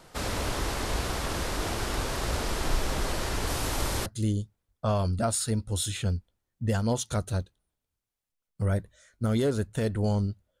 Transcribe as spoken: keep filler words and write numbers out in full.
Exactly um that same position. They are not scattered. Right now, here's the third one.